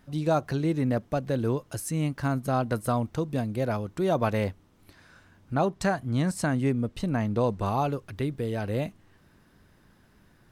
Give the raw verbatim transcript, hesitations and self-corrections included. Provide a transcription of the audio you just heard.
ဒီကကလေးတွေနဲ့ပတ်သက်လို့အစီရင်ခံစာတစ်စောင်ထုတ်ပြန်ခဲ့တာကိုတွေ့ရပါတယ်နောက်ထပ်ညှင်းဆန်၍မဖြစ်နိုင်တော့ပါလို့အဓိပ္ပာယ်ရတဲ့